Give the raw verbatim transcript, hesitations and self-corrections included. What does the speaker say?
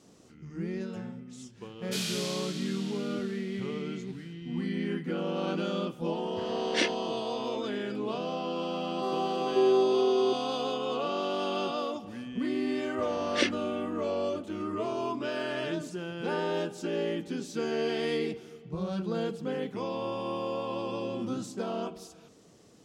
Relax and don't you worry, 'cause we're gonna fall in love. We're on the road to romance, that's safe to say, but let's make all the stops